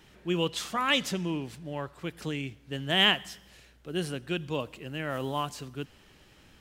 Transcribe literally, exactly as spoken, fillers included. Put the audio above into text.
We will try to move more quickly than that. But this is a good book, and there are lots of good